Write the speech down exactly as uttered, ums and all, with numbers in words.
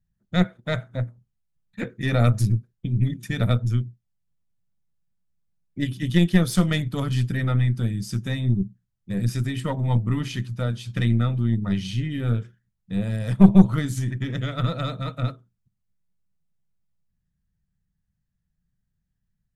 Irado. Muito irado. E, e quem que é o seu mentor de treinamento aí? Você tem, é, você tem tipo, alguma bruxa que tá te treinando em magia? É, alguma coisa assim.